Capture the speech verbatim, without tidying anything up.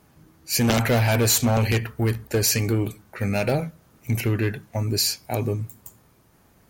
Sinatra had a small hit with the single "Granada", included on this album.